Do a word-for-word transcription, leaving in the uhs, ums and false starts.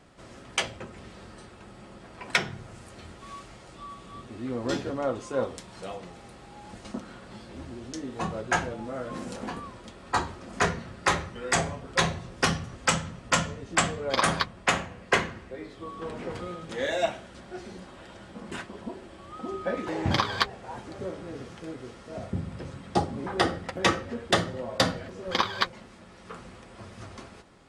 You gonna rent them out or sell them? Sell them. Me, if I just had them married. Yeah. Hey, man. Because there's a expensive stuff. You wouldn't pay fifty dollars.